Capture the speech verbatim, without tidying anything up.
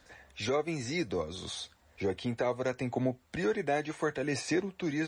Jovens e idosos. Joaquim Távora tem como prioridade fortalecer o turismo